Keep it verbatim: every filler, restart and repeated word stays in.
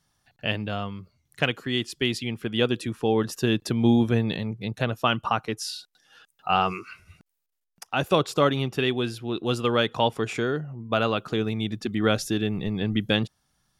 and um, kind of create space even for the other two forwards to to move and and, and kind of find pockets. Um, I thought starting him today was was the right call for sure. Barella clearly needed to be rested and, and, and be benched.